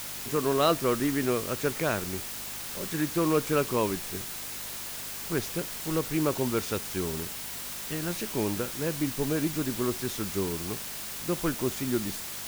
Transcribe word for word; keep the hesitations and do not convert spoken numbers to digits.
un giorno o l'altro arrivino a cercarmi. Oggi ritorno a Celakovice. Questa fu la prima conversazione e la seconda l'ebbi il pomeriggio di quello stesso giorno, dopo il consiglio di